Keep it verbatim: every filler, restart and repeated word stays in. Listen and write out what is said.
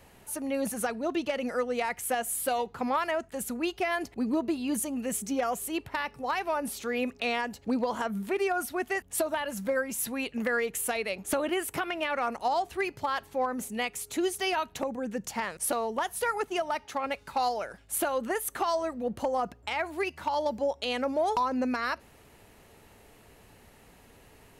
Some news is I will be getting early access, so come on out this weekend. We will be using this D L C pack live on stream, and we will have videos with it, so that is very sweet and very exciting. So it is coming out on all three platforms next Tuesday, October the tenth. So let's start with the electronic collar. So this collar will pull up every callable animal on the map.